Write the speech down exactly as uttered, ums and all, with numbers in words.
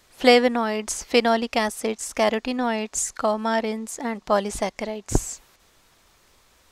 flavonoids, phenolic acids, carotenoids, coumarins, and polysaccharides.